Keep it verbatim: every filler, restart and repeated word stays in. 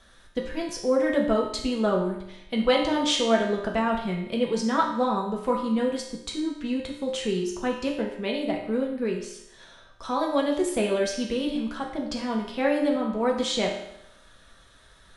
The prince ordered a boat to be lowered, and went on shore to look about him, and it was not long before he noticed the two beautiful trees, quite different from any that grew in Greece. Calling one of the sailors, he bade him cut them down and carry them on board the ship.